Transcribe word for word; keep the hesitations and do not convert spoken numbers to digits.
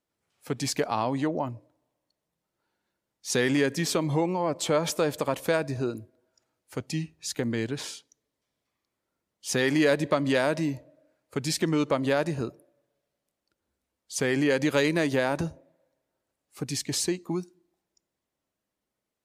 for de skal arve jorden. Salige er de, som hungrer og tørster efter retfærdigheden, for de skal mættes. Salige er de barmhjertige, for de skal møde barmhjertighed. Salige er de rene af hjertet, for de skal se Gud.